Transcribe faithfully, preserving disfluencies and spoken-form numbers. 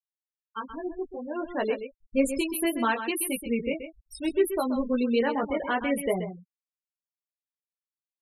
আঠারোশো পনেরো সালে হেস্টিংসের মার্কেট সিক্রিটে স্মৃতিস্তম্ভগুলি মেরামতের আদেশ দেন।